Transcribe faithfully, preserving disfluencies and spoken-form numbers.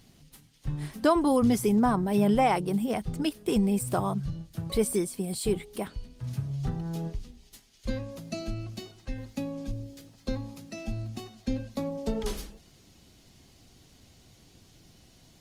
De bor med sin mamma i en lägenhet mitt inne i stan, precis vid en kyrka.